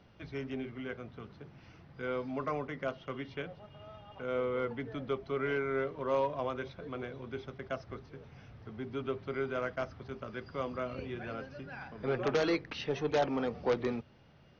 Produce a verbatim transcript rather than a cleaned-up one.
সেই জিনিসগুলি এখন চলছে। মোটামুটি কাজ সবই শেষ। বিদ্যুৎ দপ্তরের ওরাও আমাদের মানে ওদের সাথে কাজ করছে। তো বিদ্যুৎ দপ্তরের যারা কাজ করছে তাদেরকেও আমরা ইয়ে জানাচ্ছি। টোটালি শেষ হতে আর মানে কয়দিন?